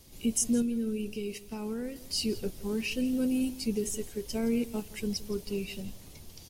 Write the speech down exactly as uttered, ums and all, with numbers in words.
It nominally gave power to apportion money to the Secretary of Transportation.